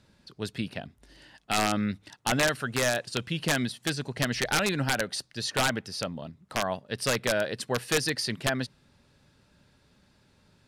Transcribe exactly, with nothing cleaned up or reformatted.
was P Chem. Um, I'll never forget. So P Chem is physical chemistry. I don't even know how to ex- describe it to someone, Carl. It's like uh, it's where physics and chemistry